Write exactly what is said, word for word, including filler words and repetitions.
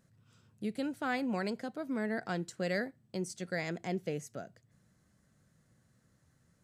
You can find Morning Cup of Murder on Twitter, Instagram, and Facebook.